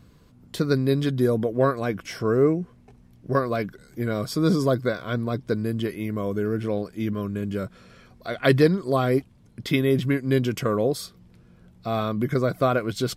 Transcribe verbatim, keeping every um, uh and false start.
to the ninja deal, but weren't like true. Weren't like, you know, so this is like the, I'm like the ninja emo, the original emo ninja. I, I didn't like Teenage Mutant Ninja Turtles um, because I thought it was just